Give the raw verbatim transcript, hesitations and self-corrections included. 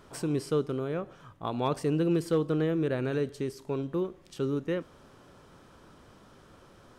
marks miss అవుతున్నాయో ఆ marks ఎందుకు మిస్ అవుతున్నాయో మీరు అనలైజ్ చేసుకుంటూ చదివితే